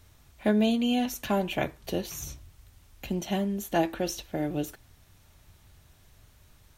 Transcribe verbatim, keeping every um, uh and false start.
Hermanius Contractus contends that Christopher was